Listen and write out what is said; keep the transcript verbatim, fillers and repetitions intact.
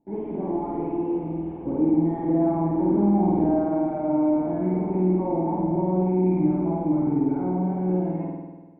إسرائيل وإذ نادى ربك موسى أن ائت القوم الظالمين قوم فرعون